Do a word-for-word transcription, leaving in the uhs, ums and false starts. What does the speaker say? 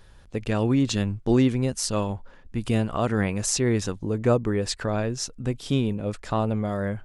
The Galwegian, believing it so, began uttering a series of lugubrious cries, the Keen of Connemara